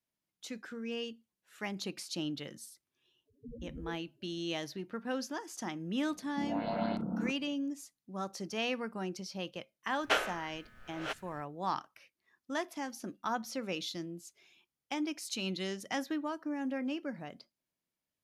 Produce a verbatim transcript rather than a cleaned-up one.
to create French exchanges. It might be, as we proposed last time, mealtime, greetings. Well, today we're going to take it outside and for a walk. Let's have some observations and exchanges as we walk around our neighborhood.